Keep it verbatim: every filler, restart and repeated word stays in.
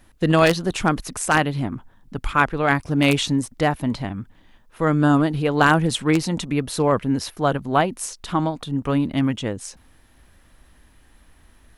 The noise of the trumpets excited him. The popular acclamations deafened him. For a moment he allowed his reason to be absorbed in this flood of lights, tumult, and brilliant images.